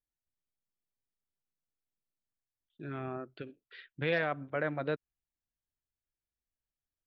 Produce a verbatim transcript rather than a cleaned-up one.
हाँ, तो भैया आप बड़े मदद